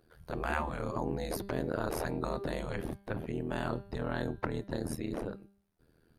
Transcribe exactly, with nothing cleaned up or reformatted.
The male will only spend a single day with the female during breeding season.